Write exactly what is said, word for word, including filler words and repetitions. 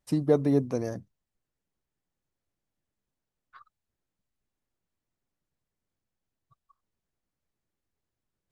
سي بجد جدا يعني.